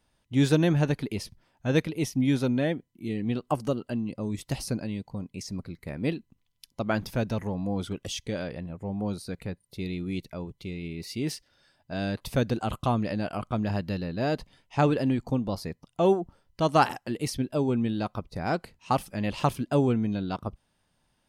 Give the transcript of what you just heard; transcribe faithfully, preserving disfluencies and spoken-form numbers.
يوزر نيم هذاك الاسم هذاك الاسم يوزر نيم من الافضل ان او يستحسن ان يكون اسمك الكامل. طبعا تفادى الرموز والاشكال، يعني الرموز كتيري ثمانية او تيري ستة. أه تفادى الارقام لان الارقام لها دلالات. حاول انه يكون بسيط، او تضع الاسم الاول من اللقب تاعك حرف، يعني الحرف الاول من اللقب